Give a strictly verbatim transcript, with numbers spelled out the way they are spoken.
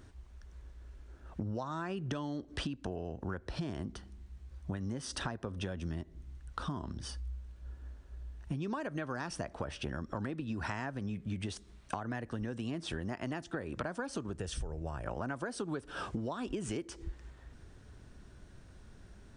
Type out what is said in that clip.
Why don't people repent when this type of judgment comes? And you might have never asked that question, or, or maybe you have and you, you just automatically know the answer, and, that, and that's great. But I've wrestled with this for a while, and I've wrestled with, why is it